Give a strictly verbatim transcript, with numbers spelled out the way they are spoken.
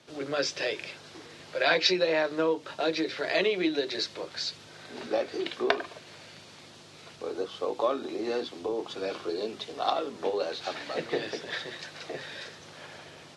we must take. But actually they have no object for any religious books. That is good. For the so-called religious books representing all bogus humbug. Yes.